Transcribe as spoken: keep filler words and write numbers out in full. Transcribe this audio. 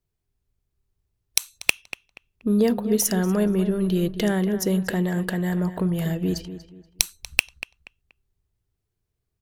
nnya kubisaamu emirundi etaano zenkanankana amakumi abiri.